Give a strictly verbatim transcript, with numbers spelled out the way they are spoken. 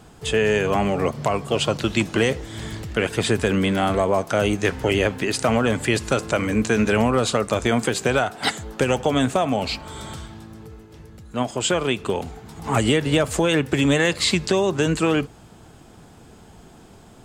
Che, vamos, los palcos a tutiplé, pero es que se termina la vaca y después ya estamos en fiestas, también tendremos la exaltación festera. Pero comenzamos. Don José Rico, ayer ya fue el primer éxito dentro del